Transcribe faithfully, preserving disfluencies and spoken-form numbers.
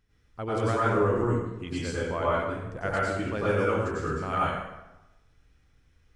I was rather a brute, he said quietly, to ask you to play that overture tonight.